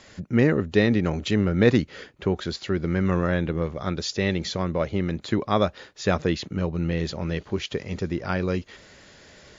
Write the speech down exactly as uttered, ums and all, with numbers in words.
Mayor of Dandenong, Jim Mehmeti, talks us through the Memorandum of Understanding signed by him and two other South East Melbourne mayors on their push to enter the A-League.